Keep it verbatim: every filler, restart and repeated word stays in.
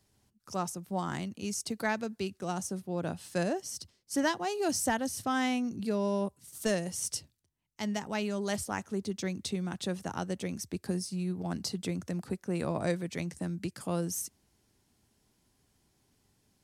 glass of wine is to grab a big glass of water first. So that way you're satisfying your thirst, and that way you're less likely to drink too much of the other drinks because you want to drink them quickly or overdrink them because